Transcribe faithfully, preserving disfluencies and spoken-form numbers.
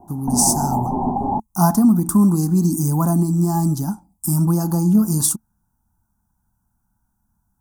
buli ssaawa. Ate mu bitundu ebiri ewala n'ennyanja embuyaga yo esu